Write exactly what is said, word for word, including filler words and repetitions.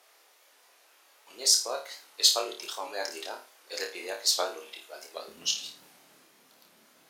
Oinezkoak espaloitik joan behar dira, errepideak espaloirik baldin badu noski.